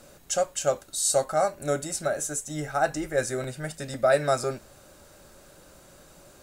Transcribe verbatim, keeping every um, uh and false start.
Chop Chop Soccer, nur diesmal ist es die H D-Version. Ich möchte die beiden mal so